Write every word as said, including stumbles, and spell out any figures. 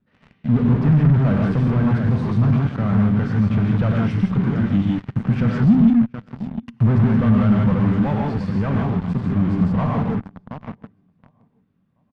Потім відбувається формування просто значить, якась наче дитяча штука, ти такий включався ні, весь Богдан реально паралізував, все стояло, все подивилися на прапор.